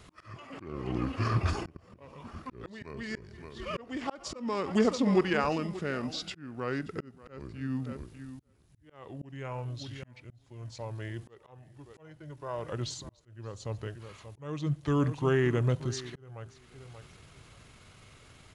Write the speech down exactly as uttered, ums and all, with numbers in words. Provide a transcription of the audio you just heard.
we, we, we had some. Uh, we have some Woody Allen fans too, right? Uh, that you, that you. Yeah, Woody Allen's a huge influence on me. But um, the funny thing about, I just was thinking about something. When I was in third grade, I met this kid in my.